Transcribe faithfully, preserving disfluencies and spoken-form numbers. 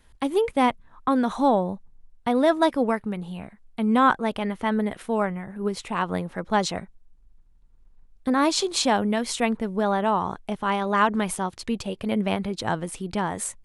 I think that, on the whole, I live like a workman here, and not like an effeminate foreigner who is traveling for pleasure. And I should show no strength of will at all if I allowed myself to be taken advantage of as he does.